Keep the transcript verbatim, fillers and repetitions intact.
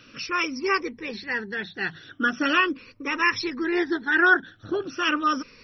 شاید زیاد پیشرفت داشته. مثلا در بخش گریز و فرار خوب سرباز